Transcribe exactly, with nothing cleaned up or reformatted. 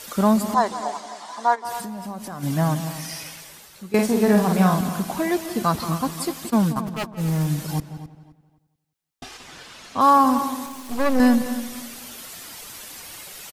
그런 스타일이 하나를 집중해서 하지 않으면 두 개, 세 개를 하면 그 퀄리티가 다 같이 좀 낙하되는 것 같아요. 아, 이거는